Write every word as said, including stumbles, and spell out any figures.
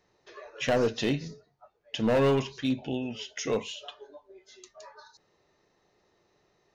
Charity, Tomorrow's People's Trust.